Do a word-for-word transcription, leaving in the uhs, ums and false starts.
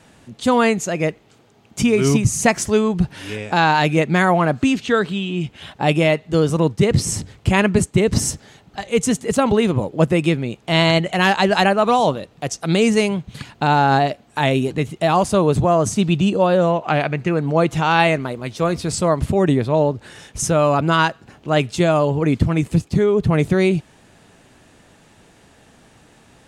joints. I get T H C lube. Sex lube. Yeah. Uh, I get marijuana beef jerky. I get those little dips, cannabis dips. Uh, it's just it's unbelievable what they give me, and and I I, I love all of it. It's amazing. Uh, I they, also as well as C B D oil. I, I've been doing Muay Thai, and my, my joints are sore. I'm forty years old, so I'm not like Joe. What are you, twenty-two, twenty-three?